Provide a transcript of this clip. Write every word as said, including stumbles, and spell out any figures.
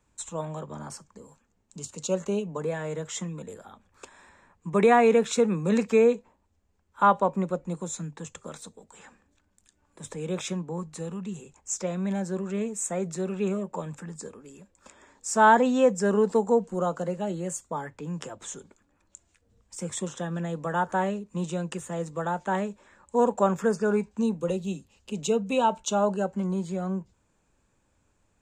Stronger बना सकते हो, जिसके चलते बढ़िया इरेक्शन मिलेगा। बढ़िया इरेक्शन मिल के आप अपनी पत्नी को संतुष्ट कर सकोगे। दोस्तों इरेक्शन बहुत जरूरी है, स्टेमिना जरूरी है, साइज जरूरी है और कॉन्फिडेंस जरूरी है। सारी ये जरूरतों को पूरा करेगा ये स्पार्टिंग कैप्सूल। सेक्सुअल स्टेमिना बढ़ाता है, निजी अंग की साइज बढ़ाता है और कॉन्फिडेंस लेवल इतनी बढ़ेगी कि जब भी आप चाहोगे अपने निजी अंग